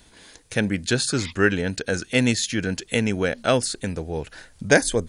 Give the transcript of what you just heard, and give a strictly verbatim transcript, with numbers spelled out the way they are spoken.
can be just as brilliant as any student anywhere else in the world. That's what